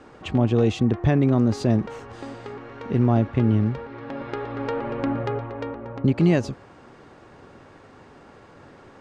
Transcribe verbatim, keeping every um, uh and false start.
modulation depending on the synth, in my opinion. And you can hear it's a